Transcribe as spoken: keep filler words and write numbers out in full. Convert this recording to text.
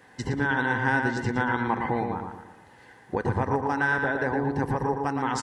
اجتماعنا هذا اجتماعا مرحوما، وتفرقنا بعده تفرقا معصوما.